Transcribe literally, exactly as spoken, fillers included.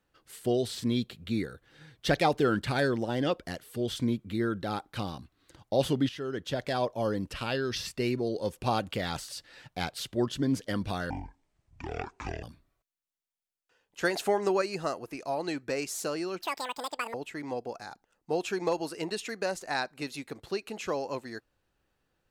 Full Sneak Gear. Check out their entire lineup at full sneak gear dot com. Also be sure to check out our entire stable of podcasts at sportsmans empire dot com. Transform the way you hunt with the all-new Base cellular trail camera connected by the Moultrie mobile app. Moultrie Mobile's industry-best app gives you complete control over your